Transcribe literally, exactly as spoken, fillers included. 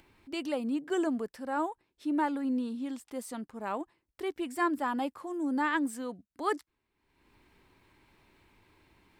देग्लायनि गोलोम बोथोराव हिमालयनि हिल स्टेशनफोराव ट्रेफिक जाम जानायखौ नुना आं जोबोद गिदोंमोन।